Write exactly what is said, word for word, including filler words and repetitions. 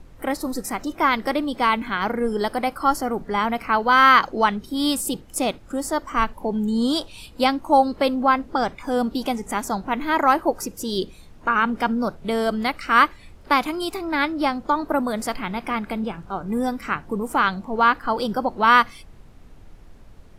กระทรวงศึกษาธิการก็ได้มีการหารือแล้วก็ได้ข้อสรุปแล้วนะคะว่าวันที่สิบเจ็ดพฤษภาคมนี้ยังคงเป็นวันเปิดเทอมปีการศึกษาสองพันห้าร้อยหกสิบสี่ตามกำหนดเดิมนะคะแต่ทั้งนี้ทั้งนั้นยังต้องประเมินสถานการณ์กันอย่างต่อเนื่องค่ะคุณผู้ฟังเพราะว่าเขาเองก็บอกว่า